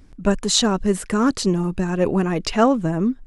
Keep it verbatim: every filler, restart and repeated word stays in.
But the shop has got to know about it when I tell them.